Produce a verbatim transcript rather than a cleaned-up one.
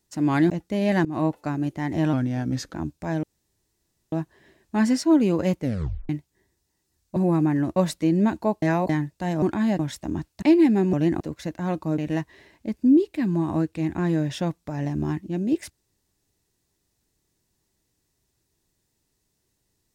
Sama on jo, ettei elämä olekaan mitään elonjäämiskamppailua, vaan se soljuu eteen. Olen huomannut, ostin mä koko ajan tai on ajat ostamatta. Enemmän olin otukset alkoi sillä, että mikä mua oikein ajoi shoppailemaan ja miksi